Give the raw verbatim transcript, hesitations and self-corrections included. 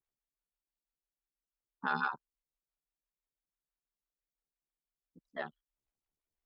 हाँ, हाँ। अच्छा।